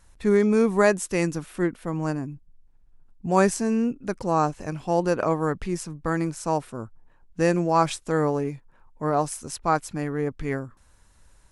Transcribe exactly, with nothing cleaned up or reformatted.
To remove red stains of fruit from linen, moisten the cloth and hold it over a piece of burning sulfur, then wash thoroughly, or else the spots may reappear.